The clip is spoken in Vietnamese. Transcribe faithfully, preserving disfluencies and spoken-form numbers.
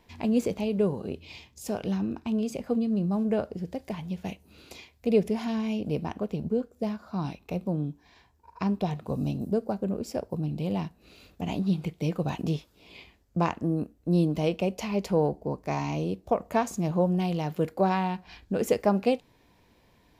anh ấy sẽ thay đổi, sợ lắm, anh ấy sẽ không như mình mong đợi, rồi tất cả như vậy. Cái điều thứ hai để bạn có thể bước ra khỏi cái vùng an toàn của mình, bước qua cái nỗi sợ của mình, đấy là bạn hãy nhìn thực tế của bạn đi. Bạn nhìn thấy cái title của cái podcast ngày hôm nay là vượt qua nỗi sợ cam kết.